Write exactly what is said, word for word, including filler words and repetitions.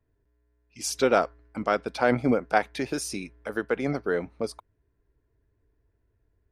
He stood up, and by the time he went back to his seat, everybody in the room was